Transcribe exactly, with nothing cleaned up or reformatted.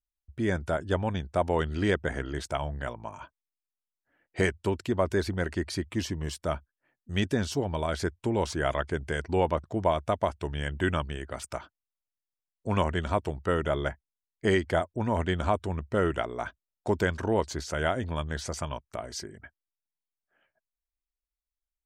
pientä ja monin tavoin liepehellistä ongelmaa. He tutkivat esimerkiksi kysymystä, miten suomalaiset tulosijarakenteet luovat kuvaa tapahtumien dynamiikasta. Unohdin hatun pöydälle, eikä unohdin hatun pöydällä, kuten Ruotsissa ja Englannissa sanottaisiin.